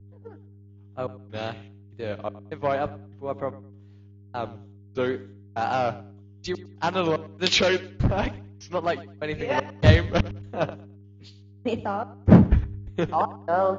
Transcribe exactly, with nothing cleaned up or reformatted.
Oh nah, yeah, I invite other people. I probably um do. Uh, do you analyze the trope? It's not like anything yeah. in the game. They thought. Oh no.